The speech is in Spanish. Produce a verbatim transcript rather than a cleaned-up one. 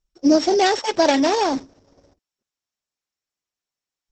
No se me hace para nada.